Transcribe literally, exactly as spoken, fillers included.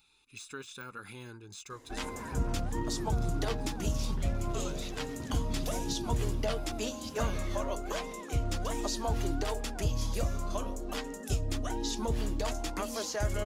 She stretched out her hand and stroked his forehead. I'm smoking dope, bitch. Uh, smoking dope, bitch. Yo, hold up. I'm smoking dope, bitch. Yo, hold up. Smoking dope. I'm fresh out of